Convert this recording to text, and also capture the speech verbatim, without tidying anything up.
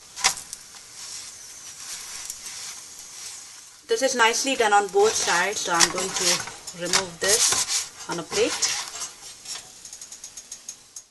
This is nicely done on both sides, so I'm going to remove this on a plate.